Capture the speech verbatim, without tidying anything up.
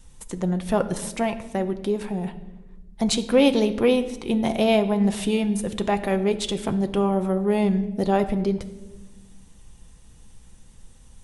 them and felt the strength they would give her, and she greedily breathed in the air when the fumes of tobacco reached her from the door of a room that opened into